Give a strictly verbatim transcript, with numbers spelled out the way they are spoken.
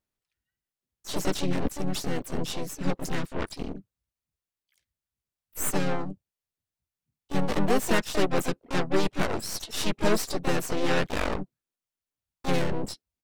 She said she hadn't seen her since, and she's Hope is now fourteen. So, and, and this actually was a, a repost. She posted this a year ago, and